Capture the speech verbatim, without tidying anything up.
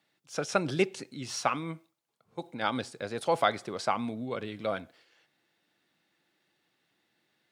Så sådan lidt i samme hug nærmest. Altså jeg tror faktisk, det var samme uge, og det er ikke løgn.